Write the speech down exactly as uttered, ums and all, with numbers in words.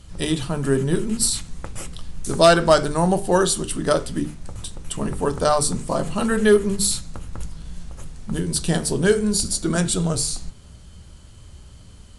eight hundred newtons, divided by the normal force, which we got to be twenty-four thousand five hundred newtons. Newtons cancel newtons, it's dimensionless.